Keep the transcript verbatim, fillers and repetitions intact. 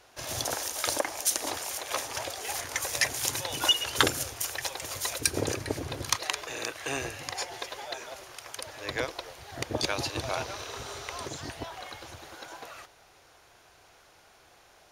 There you go. Ciao to the pan.